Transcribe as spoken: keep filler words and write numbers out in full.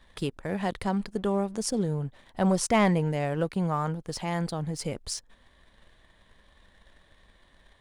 keeper had come to the door of the saloon, and was standing there looking on with his hands on his hips.